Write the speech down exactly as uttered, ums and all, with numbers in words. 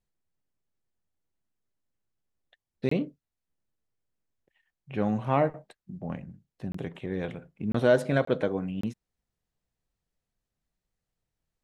¿Sí? John Hart, bueno, tendré que verla. ¿Y no sabes quién la protagoniza?